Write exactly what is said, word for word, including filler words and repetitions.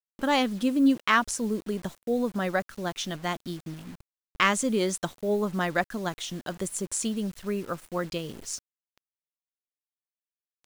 But I have given you absolutely the whole of my recollection of that evening, as it is the whole of my recollection of the succeeding three or four days.